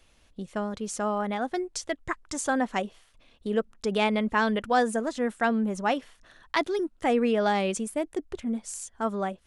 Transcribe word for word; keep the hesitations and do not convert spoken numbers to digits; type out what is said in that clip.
He thought he saw an elephant that practised on a fife. He looked again and found it was a letter from his wife. At length I realize, he said, the bitterness of life.